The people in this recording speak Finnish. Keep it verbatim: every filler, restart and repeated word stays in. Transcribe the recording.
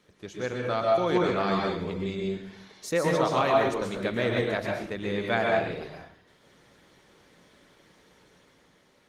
Et jos vertaa koiran aivoihin, niin se osa aivoista, mikä meillä käsittelee väriä,